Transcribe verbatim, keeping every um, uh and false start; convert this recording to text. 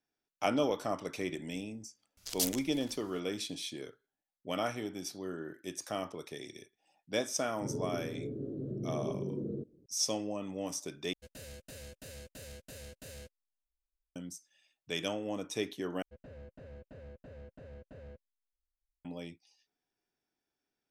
I know what complicated means, but when we get into a relationship, when I hear this word, it's complicated. That sounds like uh, someone wants to date. They don't want to take you around.